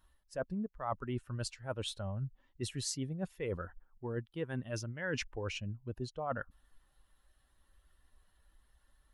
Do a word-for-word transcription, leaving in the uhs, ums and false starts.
Accepting the property from Mister Heatherstone is receiving a favor, were it given as a marriage portion with his daughter.